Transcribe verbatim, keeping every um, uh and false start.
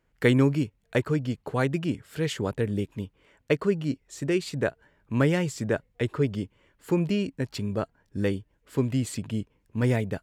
ꯀꯩꯅꯣꯒꯤ ꯑꯩꯈꯣꯏꯒꯤ ꯈ꯭ꯋꯥꯏꯗꯒꯤ ꯐ꯭ꯔꯦꯁ ꯋꯥꯇꯔ ꯂꯦꯛꯅꯤ ꯑꯩꯈꯣꯏꯒꯤ ꯁꯤꯗꯩꯁꯤꯗ ꯃꯌꯥꯏꯁꯤꯗ ꯑꯩꯈꯣꯏꯒꯤ ꯐꯨꯝꯗꯤꯅꯆꯤꯡꯕ ꯂꯩ ꯐꯨꯝꯗꯤꯁꯤꯒꯤ ꯃꯌꯥꯏꯗ